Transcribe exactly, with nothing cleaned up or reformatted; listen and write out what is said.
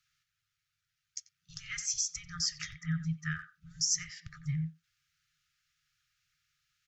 Il est assisté d'un secrétaire d'État, Monsef Boudem.